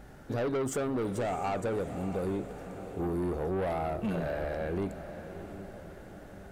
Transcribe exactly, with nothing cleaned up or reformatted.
睇到相對之下亞洲日本隊會好啊，誒呢、嗯。呃